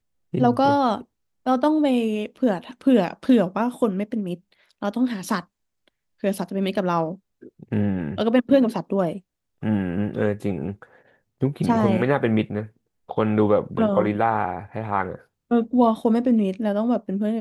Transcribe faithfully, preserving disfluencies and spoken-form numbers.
แล้วก็เราต้องไปเผื่อเผื่อเผื่อว่าคนไม่เป็นมิตรเราต้องหาสัตว์เผื่อสัตว์จะเป็นมิตรกับเราอืมแล้วก็เป็นเพื่อนกับสัตว์ด้วยอืมเออจริงยุคหินใช่คนไม่น่าเป็นมิตรนะคนดูแบบเหมือนกอริลลาเราให้ทางอ่ะเออกลัวคนไม่เป็นมิตรเราต้องแบบเป็นเพื่อน